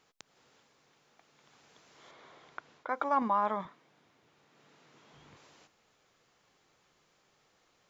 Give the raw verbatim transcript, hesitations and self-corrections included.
как ламару